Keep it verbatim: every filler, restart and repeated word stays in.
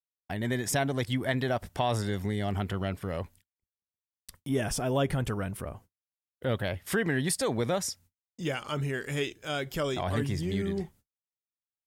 And then it sounded like you ended up positively on Hunter Renfrow. Yes, I like Hunter Renfrow. Okay. Freeman, are you still with us? Yeah, I'm here. Hey, uh, Kelly, oh, I think are he's you... muted.